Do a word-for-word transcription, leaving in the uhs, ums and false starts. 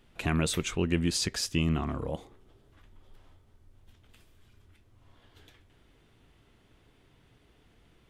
cameras, which will give you sixteen on a roll.